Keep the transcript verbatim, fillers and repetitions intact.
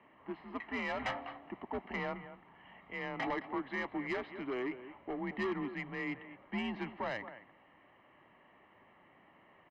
This is a pan, typical pan, and like for example yesterday, what we did was we made beans and frank.